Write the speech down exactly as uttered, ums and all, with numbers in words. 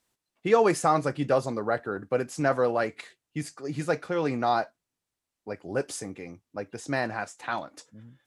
He always sounds like he does on the record, but it's never like he's he's like clearly not like lip syncing. Like this man has talent. Mm-hmm.